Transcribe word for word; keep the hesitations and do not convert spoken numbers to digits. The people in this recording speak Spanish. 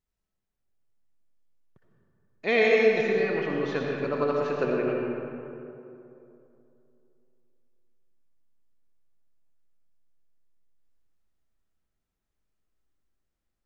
Eh, definiremos un docente que no conozco ese término.